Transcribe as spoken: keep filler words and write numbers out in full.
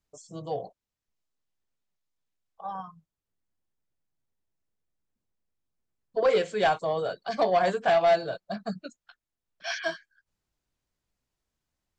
思路啊。我也是亚洲人，我还是台湾人。